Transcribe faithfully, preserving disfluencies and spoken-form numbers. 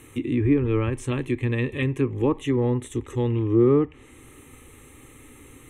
You here on the right side, you can enter what you want to convert